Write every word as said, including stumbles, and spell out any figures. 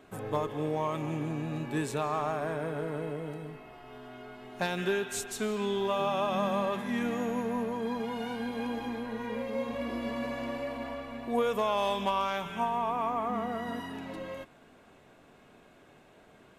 But one desire, and it's to love you with all my heart.